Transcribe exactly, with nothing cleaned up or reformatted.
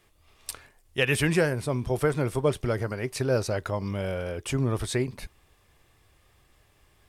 Ja, det synes jeg. Som professionel fodboldspiller kan man ikke tillade sig at komme øh, tyve minutter for sent.